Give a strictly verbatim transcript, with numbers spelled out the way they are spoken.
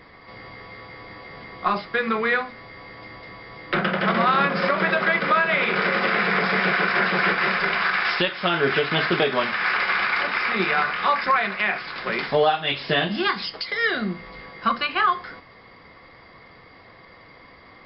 I'll spin the wheel. Come on, show me the big money. six hundred, just missed the big one. Let's see, uh, I'll try an S, please. Well, that makes sense. Yes, two. Hope they help.